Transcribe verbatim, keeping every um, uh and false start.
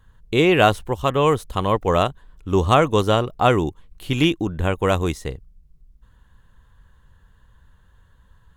এই ৰাজপ্ৰসাদৰ স্থানৰ পৰা লোহাৰ গজাল আৰু খিলি উদ্ধাৰ কৰা হৈছে।